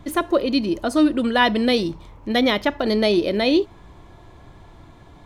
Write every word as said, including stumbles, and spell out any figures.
sappo e ɗiɗi a sowi ɗum laabi nayyi daña capanɗe nayyi e nayyi